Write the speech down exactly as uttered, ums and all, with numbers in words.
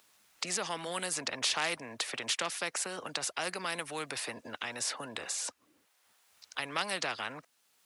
Diese Hormone sind entscheidend für den Stoffwechsel und das allgemeine Wohlbefinden eines Hundes. Ein Mangel daran